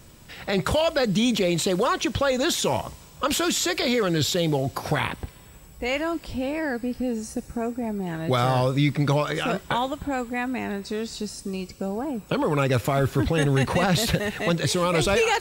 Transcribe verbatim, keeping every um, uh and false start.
and call that D J and say, why don't you play this song? I'm so sick of hearing the same old crap. They don't care because it's a program manager. Well, you can go... So I, all the program managers just need to go away. I remember when I got fired for playing a request. when, Serrano's, I,